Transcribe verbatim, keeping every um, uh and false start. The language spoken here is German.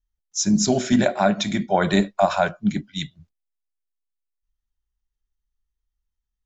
sind so viele alte Gebäude erhalten geblieben.